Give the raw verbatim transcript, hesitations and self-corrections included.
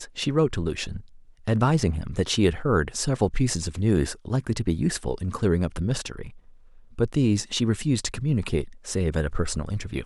She wrote to Lucien, advising him that she had heard several pieces of news likely to be useful in clearing up the mystery, but these she refused to communicate save at a personal interview.